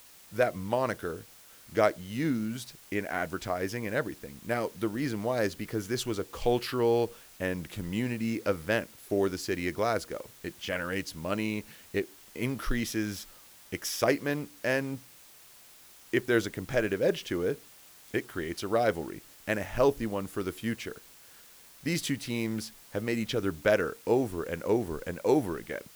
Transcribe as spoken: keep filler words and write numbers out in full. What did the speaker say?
that moniker got used in advertising and everything. Now, the reason why is because this was a cultural and community event for the city of Glasgow. It generates money, it increases excitement, and if there's a competitive edge to it, it creates a rivalry, and a healthy one for the future. These two teams have made each other better over and over and over again.